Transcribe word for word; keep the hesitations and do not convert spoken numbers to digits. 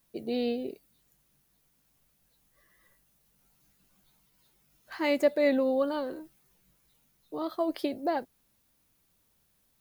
ดีใครจะไปรู้ล่ะว่าเขาคิดแบบ